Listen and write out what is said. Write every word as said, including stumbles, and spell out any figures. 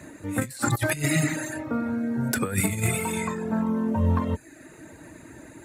И в судьбе твоей